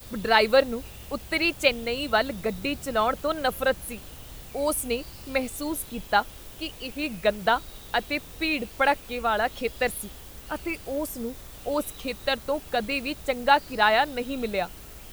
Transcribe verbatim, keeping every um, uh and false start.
Driver ਨੂੰ ਉੱਤਰੀ ਚੇਨਈ ਵੱਲ ਗੱਡੀ ਚਲਾਉਣ ਤੋਂ ਨਫ਼ਰਤ ਸੀ। ਉਸ ਨੇ ਮਹਿਸੂਸ ਕੀਤਾ ਕਿ ਇਹ ਗੰਦਾ ਅਤੇ ਭੀੜ ਭੜੱਕੇ ਵਾਲਾ ਖੇਤਰ ਸੀ ਅਤੇ ਉਸ ਨੂੰ ਉਸ ਖੇਤਰ ਤੋਂ ਕਦੇ ਵੀ ਚੰਗਾ ਕਿਰਾਇਆ ਨਹੀਂ ਮਿਲਿਆ।